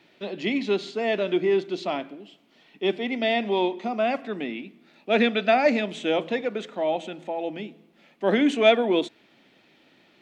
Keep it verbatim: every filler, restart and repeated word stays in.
Jesus said unto his disciples, If any man will come after me, let him deny himself, take up his cross, and follow me. For whosoever will